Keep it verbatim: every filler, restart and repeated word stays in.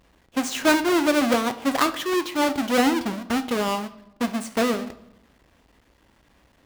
His trembling little yacht has actually tried to drown him, after all, and has failed.